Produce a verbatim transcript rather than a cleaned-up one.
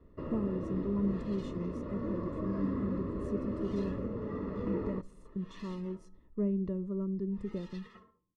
Cries and lamentations echoed from one end of the city to the other, and death and Charles reigned over London together.